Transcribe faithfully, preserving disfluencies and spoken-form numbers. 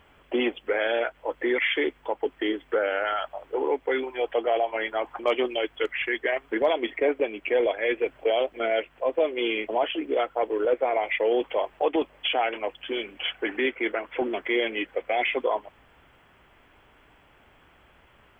tízbe a térség, kapott tízbe az Európai Unió tagállamainak nagyon nagy többsége, hogy valamit kezdeni kell a helyzettel, mert az, ami a második világháború lezárása óta adottságnak tűnt, hogy békében fognak élni itt a társadalmak,